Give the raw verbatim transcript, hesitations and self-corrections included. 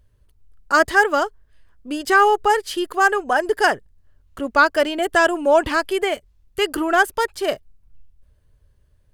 અથર્વ બીજાઓ પર છીંકવાનું બંધ કર. કૃપા કરીને તારું મોં ઢાંકી દે. તે ઘૃણાસ્પદ છે.